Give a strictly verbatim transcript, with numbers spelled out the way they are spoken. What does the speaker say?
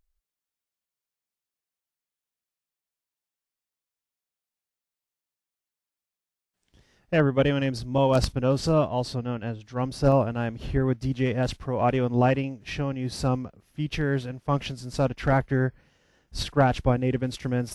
Hey everybody, my name is Mo Espinosa, also known as Drumcell, and I'm here with D J S Pro Audio and Lighting, showing you some features and functions inside of Traktor, scratched by Native Instruments